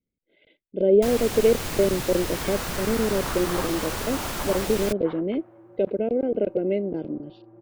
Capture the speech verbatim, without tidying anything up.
Reial Decret cent trenta-set de mil nou-cents noranta-tres del dinou de gener que aprova el Reglament d'Armes.